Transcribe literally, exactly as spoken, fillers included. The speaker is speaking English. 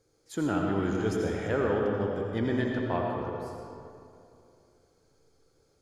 Tsunami was just a herald of the imminent apocalypse.